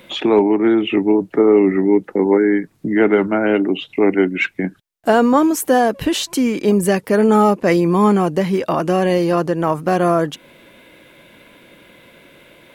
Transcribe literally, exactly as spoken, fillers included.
Slavurez života, života vay گرمال استرالیشکی. ما مسته پشتی امضا کردن پیمان دهی آذار یاد نوبراج